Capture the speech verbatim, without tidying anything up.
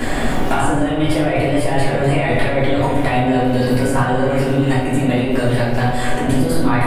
असं जर मी बॅटरीला चार्ज करायचं ॲक्ट्रा बॅटरीला खूप टाईम लागून जातो, तर सहा हजार तुम्ही नक्कीच इमॅजिन करू शकता. तुमचा जो स्मार्टफोन